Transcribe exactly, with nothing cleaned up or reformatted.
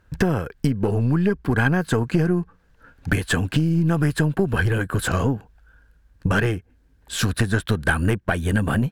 त यी बहुमूल्य पुराना चौकीहरू बेचौं कि नबेचौं पो भइरहेको छ हौ। भरे सोचे जस्तो दाम नै पाइएन भने?